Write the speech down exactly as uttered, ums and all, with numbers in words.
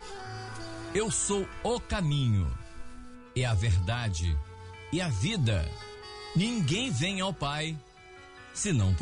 Eu sou o caminho, e a verdade, e a vida. Ninguém vem ao Pai, senão